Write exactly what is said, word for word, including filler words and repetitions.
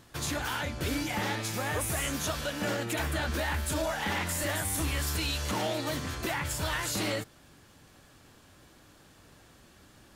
Your I P address, Revenge of the Nerd got that backdoor access to your C colon backslash it.